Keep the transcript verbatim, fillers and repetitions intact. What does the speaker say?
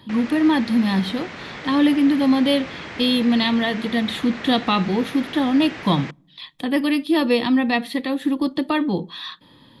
গ্রুপের মাধ্যমে আসো তাহলে কিন্তু তোমাদের এই মানে আমরা যেটা সুদটা পাবো সুদটা অনেক কম। তাতে করে কি হবে, আমরা ব্যবসাটাও শুরু করতে পারবো,